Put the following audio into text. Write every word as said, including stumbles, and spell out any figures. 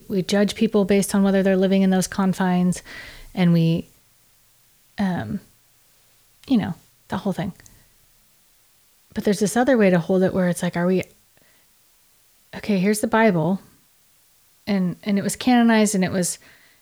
we judge people based on whether they're living in those confines, and we, um, you know, the whole thing. But there's this other way to hold it where it's like, are we, okay, here's the Bible, and, and it was canonized, and it was,